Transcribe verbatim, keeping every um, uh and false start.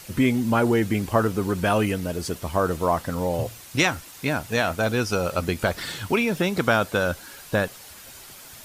being my way of being part of the rebellion that is at the heart of rock and roll. Yeah, yeah, yeah. That is a, a big fact. What do you think about the that